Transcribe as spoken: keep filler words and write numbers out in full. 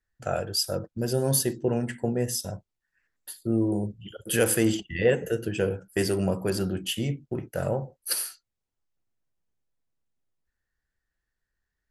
sabe? Mas eu não sei por onde começar. Tu, tu já fez dieta? Tu já fez alguma coisa do tipo e tal?